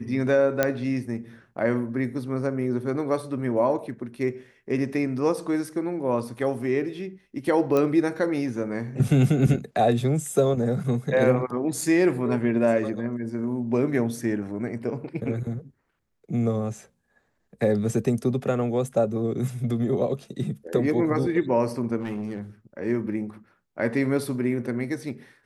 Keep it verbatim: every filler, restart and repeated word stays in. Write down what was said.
da, da Disney. Aí eu brinco com os meus amigos. Eu falei, eu não gosto do Milwaukee porque ele tem duas coisas que eu não gosto, que é o verde e que é o Bambi na camisa, né? A junção, né? É Era um um cervo, na verdade, né? Mas o Bambi é um cervo, né? Então, Aham. Nossa. É, você tem tudo pra não gostar do, do Milwaukee e e eu não tampouco do gosto de Boston também. Aí eu brinco. Aí tem o meu sobrinho também, que assim,